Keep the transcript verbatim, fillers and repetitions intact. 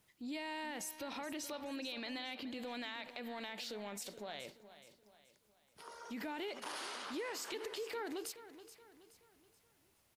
Yes, the hardest level in the game, and then I can do the one that everyone actually wants to play. You got it? Yes, get the key card. Let's